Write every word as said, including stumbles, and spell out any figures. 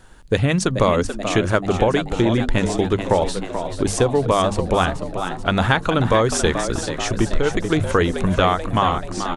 The hands of both should have the body clearly penciled across with several bars of black, and the hackle in both sexes should be perfectly free from dark marks.